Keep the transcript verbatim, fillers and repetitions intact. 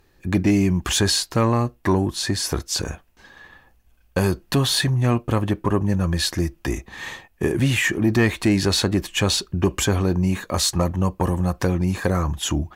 kdy jim přestala tlouci srdce. To si měl pravděpodobně na mysli ty. Víš, lidé chtějí zasadit čas do přehledných a snadno porovnatelných rámců,